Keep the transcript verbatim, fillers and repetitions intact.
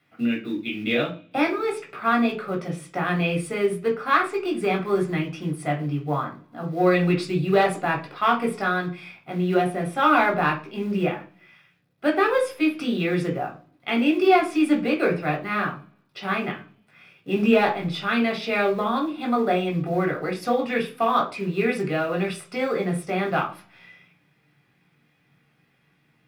to India? Analyst Pranay Kotastane says the classic example is nineteen seventy-one, a war in which the U S backed Pakistan and the U S S R backed India. But that was fifty years ago, and India sees a bigger threat now, China. India and China share a long Himalayan border where soldiers fought two years ago and are still in a standoff.